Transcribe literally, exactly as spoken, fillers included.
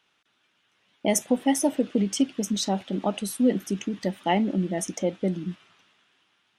Er ist Professor für Politikwissenschaft am Otto-Suhr-Institut der Freien Universität Berlin.